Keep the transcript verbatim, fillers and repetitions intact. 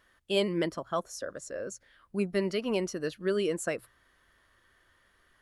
in mental health services. We've been digging into this really insightful